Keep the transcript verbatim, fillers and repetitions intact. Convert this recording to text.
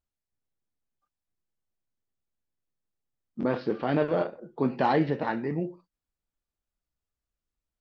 بس فانا بقى كنت عايز اتعلمه.